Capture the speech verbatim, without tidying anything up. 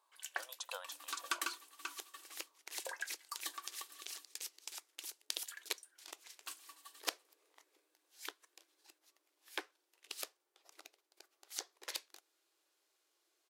No need to go into details.